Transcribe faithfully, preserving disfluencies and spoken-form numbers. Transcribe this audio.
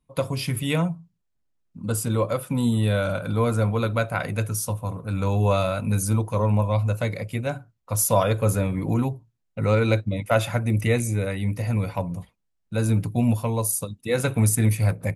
اخش فيها. بس اللي وقفني آه، اللي هو زي ما بقول لك بقى تعقيدات السفر، اللي هو نزلوا قرار مره واحده فجاه كده كالصاعقه زي ما بيقولوا. اللي هو يقول لك ما ينفعش حد امتياز آه، يمتحن ويحضر، لازم تكون مخلص امتيازك ومستلم شهادتك.